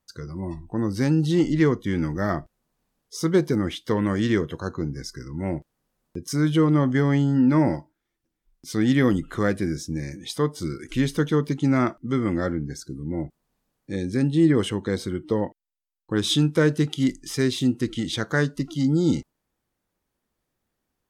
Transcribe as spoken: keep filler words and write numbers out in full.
ですけども、この全人医療というのが、すべての人の医療と書くんですけども、通常の病院のその医療に加えてですね、一つキリスト教的な部分があるんですけども、えー、全人医療を紹介すると、これ身体的、精神的、社会的に